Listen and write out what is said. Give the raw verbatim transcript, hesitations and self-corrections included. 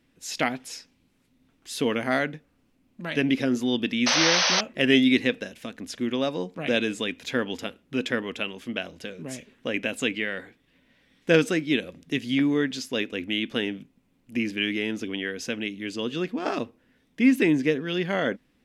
starts sort of hard, right. then becomes a little bit easier, yep. and then you get hit that fucking scooter level. Right. That is like the turbo tu- the turbo tunnel from Battletoads. Right. Like that's like your, that was like, you know, if you were just like like me playing these video games like when you're seven, eight years old, you're like, wow, these things get really hard.